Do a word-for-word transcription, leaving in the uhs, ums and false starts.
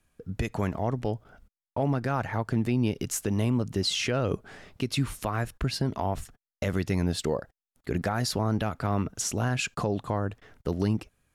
Bitcoin Audible. Oh my God, how convenient. It's the name of this show. Gets you five percent off everything in the store. Go to guyswan.com slash cold card. The link